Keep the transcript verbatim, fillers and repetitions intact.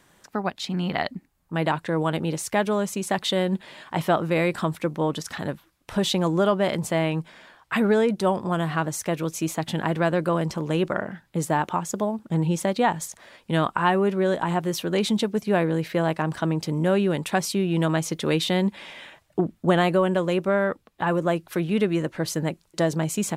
for what she needed. My doctor wanted me to schedule a C-section. I felt very comfortable just kind of pushing a little bit and saying, I really don't want to have a scheduled C-section. I'd rather go into labor. Is that possible? And he said, yes. You know, I would really, I have this relationship with you. I really feel like I'm coming to know you and trust you. You know my situation. When I go into labor, I would like for you to be the person that does my C-section.